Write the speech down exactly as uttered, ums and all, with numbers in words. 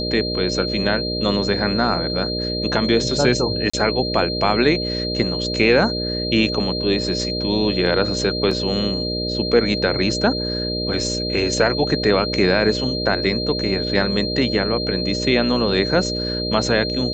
pues al final no nos dejan nada, ¿verdad? En cambio esto es, es algo palpable que nos queda, y como tú dices, si tú llegaras a ser pues un súper guitarrista, pues es algo que te va a quedar, es un talento que realmente ya lo aprendiste, ya no lo dejas, más allá que un